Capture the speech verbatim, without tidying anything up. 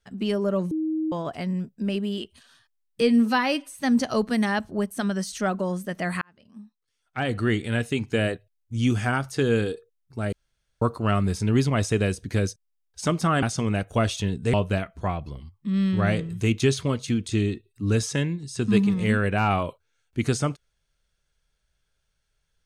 be a little vulnerable and maybe invites them to open up with some of the struggles that they're having. I agree. And I think that you have to like work around this. And the reason why I say that is because sometimes I ask someone that question, they solve that problem, mm. right? They just want you to listen so they mm-hmm. can air it out, because sometimes